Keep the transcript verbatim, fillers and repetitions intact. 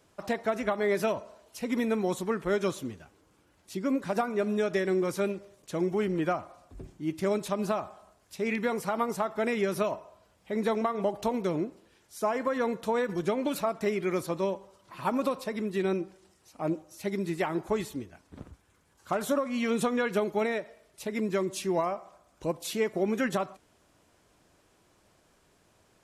사태까지 감행해서 책임 있는 모습을 보여줬습니다. 지금 가장 염려되는 것은 정부입니다. 이태원 참사, 최일병 사망 사건에 이어서 행정망 먹통 등 사이버 영토의 무정부 사태에 이르러서도 아무도 책임지는, 책임지지 않고 있습니다. 갈수록 이 윤석열 정권의 책임 정치와 법치의 고무줄 잣